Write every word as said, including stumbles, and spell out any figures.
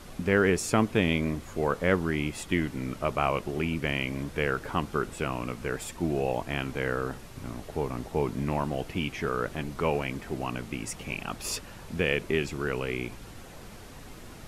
There is something for every student about leaving their comfort zone of their school and their, you know, quote-unquote normal teacher and going to one of these camps that is really